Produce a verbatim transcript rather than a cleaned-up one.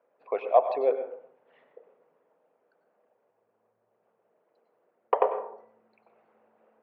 push up to it.